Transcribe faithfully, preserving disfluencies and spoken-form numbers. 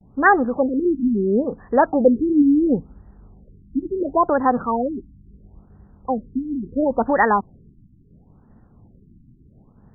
นั่นคือคนทำให้มึงหิวและกูเป็นพี่มึงไม่ต้องมาแก้ตัวแทนเขาโอ้พี่พูดจะพูดอะไร